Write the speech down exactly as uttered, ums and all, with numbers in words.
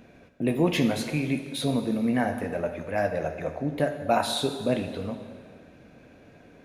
Le voci maschili sono denominate dalla più grave alla più acuta basso, baritono,